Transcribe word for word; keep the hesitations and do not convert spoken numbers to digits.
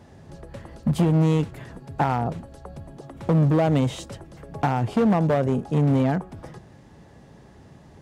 unique, uh, unblemished uh, human body in there.